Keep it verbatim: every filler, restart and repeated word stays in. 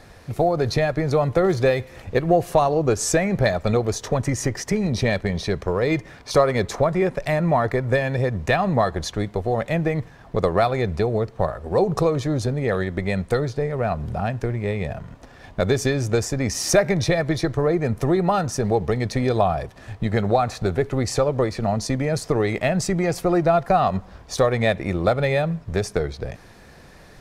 For the champions on Thursday, it will follow the same path the Nova's twenty sixteen championship parade, starting at twentieth and Market, then head down Market Street before ending with a rally at Dilworth Park. Road closures in the area begin Thursday around nine thirty a m Now, this is the city's second championship parade in three months, and we'll bring it to you live. You can watch the victory celebration on C B S three and C B S Philly dot com starting at eleven a m this Thursday.